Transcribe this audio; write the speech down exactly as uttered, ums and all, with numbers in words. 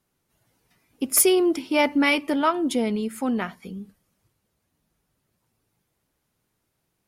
It seemed he had made the long journey for nothing.